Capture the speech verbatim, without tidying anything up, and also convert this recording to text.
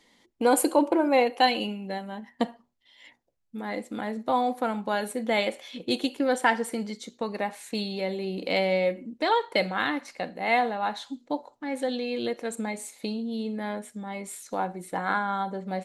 Não se comprometa ainda, né? Mas, mas bom, foram boas ideias. E o que, que você acha assim de tipografia ali? É, pela temática dela, eu acho um pouco mais ali letras mais finas, mais suavizadas, mais